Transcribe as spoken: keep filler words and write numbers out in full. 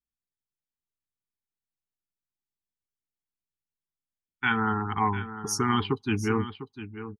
اه آه، بس انا ما شفتش بيوند.